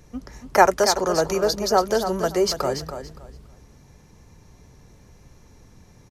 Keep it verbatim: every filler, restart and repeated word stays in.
Cartes correlatives més altes d'un mateix coll.